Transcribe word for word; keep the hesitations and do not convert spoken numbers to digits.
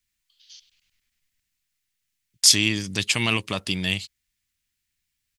Sí, de hecho me lo platiné.